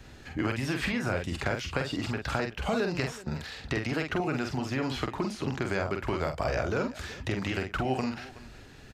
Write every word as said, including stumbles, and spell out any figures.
Über diese Vielseitigkeit spreche ich mit drei tollen Gästen, der Direktorin des Museums für Kunst und Gewerbe Tulga Bayerle, dem Direktoren